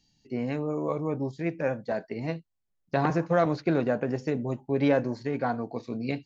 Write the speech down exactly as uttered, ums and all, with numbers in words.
हैं और वो दूसरी तरफ जाते हैं जहां से थोड़ा मुश्किल हो जाता है, जैसे भोजपुरी या दूसरे गानों को सुनिए